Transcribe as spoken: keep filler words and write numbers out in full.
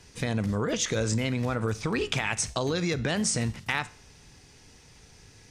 Fan of Marichka is naming one of her three cats Olivia Benson after